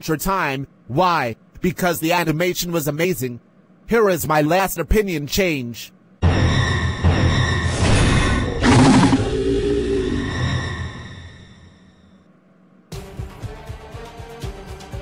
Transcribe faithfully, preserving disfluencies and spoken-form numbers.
your time. Why? Because the animation was amazing. Here is my last opinion change.